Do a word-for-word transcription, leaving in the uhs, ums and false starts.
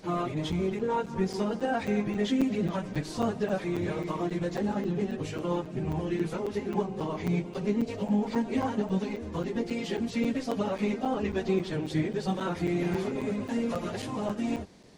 بنشيد العذب الصداح بنشيد العذب الصداح يا طالبة العلم البشرى من نور الفوز الوضاح قد نلت طموحا يا نبضي طالبتي شمسي بصباحي طالبتي شمسي بصباحي أيقظ أشواقي